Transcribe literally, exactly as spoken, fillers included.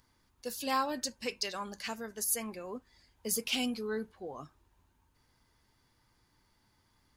The flower depicted on the cover of the single is a kangaroo paw.